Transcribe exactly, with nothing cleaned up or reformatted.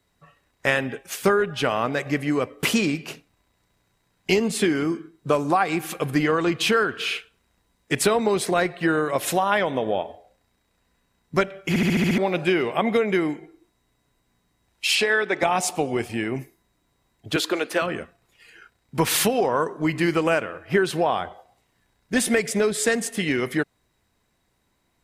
and Third John that give you a peek into the life of the early church. It's almost like you're a fly on the wall. But what do you want to do? I'm going to share the gospel with you. I'm just going to tell you. Before we do the letter, here's why. This makes no sense to you if you're